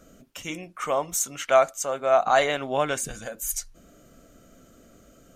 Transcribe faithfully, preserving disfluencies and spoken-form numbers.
King Crimson-Schlagzeuger Ian Wallace ersetzt.